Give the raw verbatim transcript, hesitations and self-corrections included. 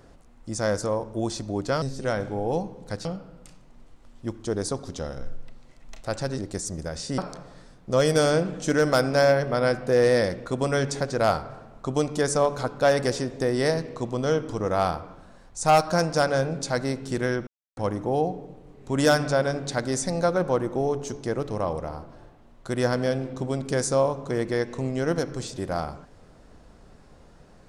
이사야서 오십오 장 시를 알고 같이 육 절에서 구 절 다 찾아 읽겠습니다. 시작. 너희는 주를 만날 만할 때에 그분을 찾으라. 그분께서 가까이 계실 때에 그분을 부르라. 사악한 자는 자기 길을 버리고 불의한 자는 자기 생각을 버리고 주께로 돌아오라. 그리하면 그분께서 그에게 긍휼을 베푸시리라.